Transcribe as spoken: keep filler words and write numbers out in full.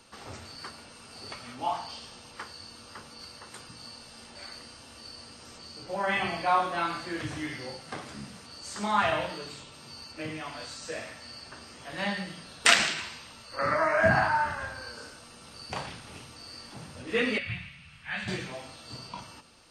and watched. The poor animal gobbled down the food as usual, smiled, which made me almost sick, and then but he didn't get me, as usual.